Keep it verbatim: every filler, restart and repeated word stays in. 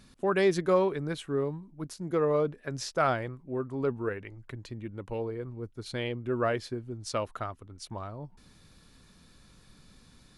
Four days ago, in this room, Wintzingerode and Stein were deliberating, continued Napoleon, with the same derisive and self-confident smile.